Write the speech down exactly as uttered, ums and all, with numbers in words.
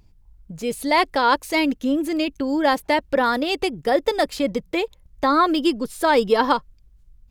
जिसलै cocks and Kings ने tour आस्तै पुराने ते गलत नक्शे दित्ते तां मिगी गुस्सा आई गेआ हा।